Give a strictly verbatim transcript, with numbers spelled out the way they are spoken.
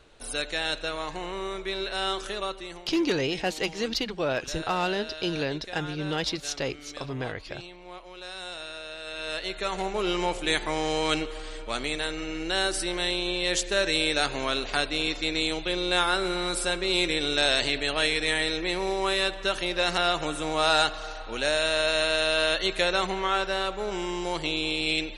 Kingerlee has exhibited works in Ireland, England and the United States of America. ومن الناس من يشتري لهو الحديث ليضل عن سبيل الله بغير علم ويتخذها هزوا أولئك لهم عذاب مهين